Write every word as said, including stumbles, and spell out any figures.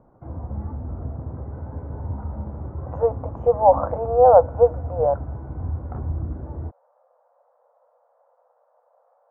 Джой, ты чего, охренела? Где Сбер?